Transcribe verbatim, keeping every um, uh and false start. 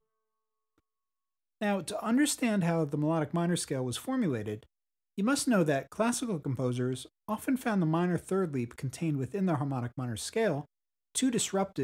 Now, to understand how the melodic minor scale was formulated, you must know that classical composers often found the minor third leap contained within the harmonic minor scale too disruptive